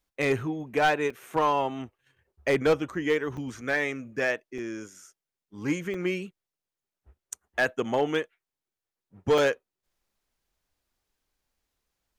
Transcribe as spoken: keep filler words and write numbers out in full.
and who got it from another creator whose name that is leaving me at the moment. But